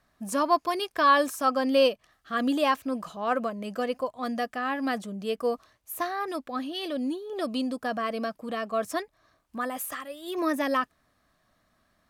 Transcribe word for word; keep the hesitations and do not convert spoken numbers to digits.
जब पनि कार्ल सगनले हामीले आफ्नो घर भन्ने गरेको अन्धकारमा झुन्डिएको सानो पहेँलो निलो बिन्दुका बारेमा कुरा गर्छन्, मलाई साह्रै मजा लाग्